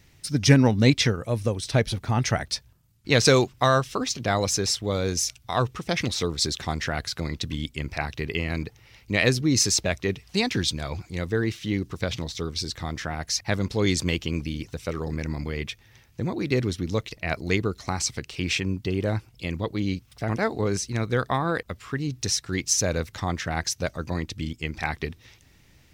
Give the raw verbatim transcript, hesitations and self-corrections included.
What's the general nature of those types of contracts? Yeah, so our first analysis was, are professional services contracts going to be impacted? And you know, as we suspected, the answer is no. You know, very few professional services contracts have employees making the, the federal minimum wage. Then what we did was we looked at labor classification data, and what we found out was, you know, there are a pretty discrete set of contracts that are going to be impacted.